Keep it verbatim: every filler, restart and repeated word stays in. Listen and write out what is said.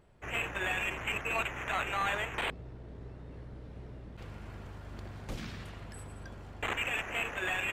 eleven, two one, Staten Island. You're going to take eleven,